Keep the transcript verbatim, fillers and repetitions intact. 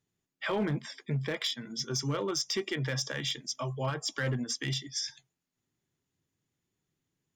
Helminth infections as well as tick infestations are widespread in the species.